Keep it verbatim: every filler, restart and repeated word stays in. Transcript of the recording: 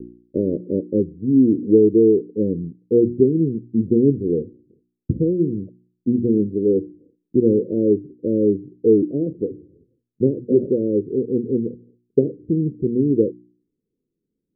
uh, a, a view where they're um, ordaining evangelists, paying evangelists, you know, as as a office, not just as, and, and that seems to me that